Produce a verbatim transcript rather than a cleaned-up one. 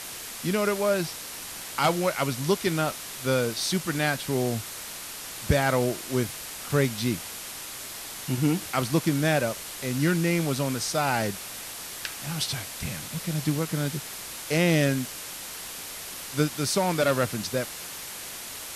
You know what it was? I, went, I was looking up the Supernatural battle with Craig G. Mm-hmm. I was looking that up, and your name was on the side. And I was like, damn, what can I do? What can I do? And the the song that I referenced, that